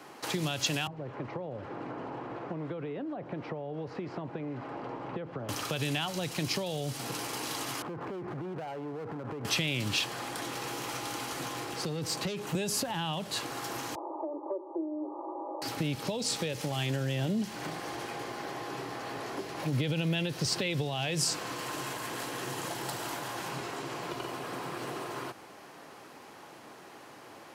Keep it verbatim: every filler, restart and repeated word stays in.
too much in outlet control. When we go to inlet control, we'll see something different. But in outlet control, this K P D value wasn't a big change. So let's take this out and put the close fit liner in. We'll give it a minute to stabilize.